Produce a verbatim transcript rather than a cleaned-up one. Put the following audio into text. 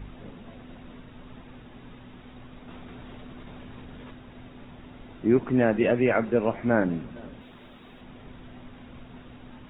يكنى بأبي عبد الرحمن.